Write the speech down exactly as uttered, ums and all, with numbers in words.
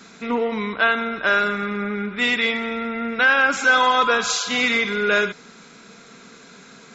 منهم أن أنذر الناس وبشر الذين